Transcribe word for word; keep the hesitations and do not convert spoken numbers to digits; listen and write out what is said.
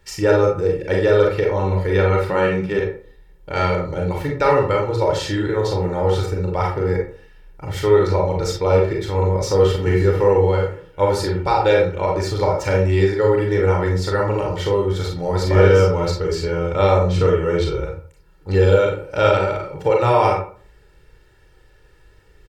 It's the yellow, the, a yellow kit on, like a yellow training kit. Um, and I think Darren Bent was like shooting or something. I was just in the back of it. I'm sure it was like my display picture on my social media for a while. Obviously back then, like this was like ten years ago, we didn't even have Instagram, and I'm sure it was just MySpace. Yeah, MySpace, yeah. Um, I'm sure you raised it there. Yeah, uh, but no, I,